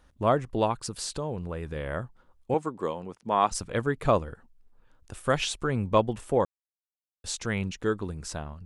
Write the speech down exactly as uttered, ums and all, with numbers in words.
Large blocks of stone lay there, overgrown with moss of every color. The fresh spring bubbled forth a strange gurgling sound.